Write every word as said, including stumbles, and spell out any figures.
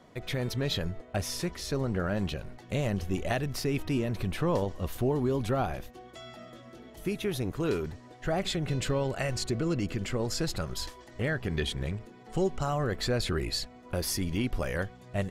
transmission, a six-cylinder engine, and the added safety and control of four-wheel drive. Features include traction control and stability control systems, air conditioning, full power accessories, a C D player, an